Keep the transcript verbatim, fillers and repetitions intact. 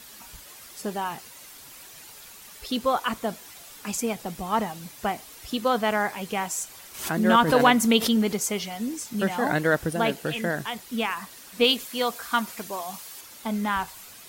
so that people at the, I say at the bottom, but people that are, I guess, not the ones making the decisions. You for know? Sure, underrepresented, like for in, sure. Uh, yeah, they feel comfortable enough